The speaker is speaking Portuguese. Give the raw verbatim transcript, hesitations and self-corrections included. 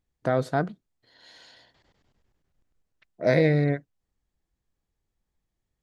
tal, sabe? É,